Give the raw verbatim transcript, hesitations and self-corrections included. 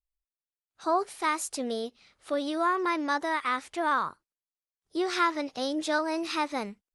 Hold fast to me, for you are my mother after all. You have an angel in heaven.